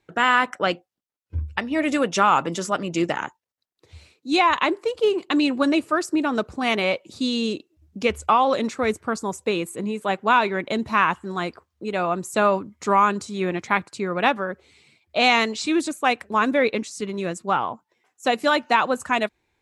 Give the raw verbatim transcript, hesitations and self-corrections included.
back. Like, I'm here to do a job and just let me do that. Yeah, I'm thinking, I mean, when they first meet on the planet, he gets all in Troi's personal space and he's like, wow, you're an empath. And like, you know, I'm so drawn to you and attracted to you or whatever. And she was just like, well, I'm very interested in you as well. So I feel like that was kind of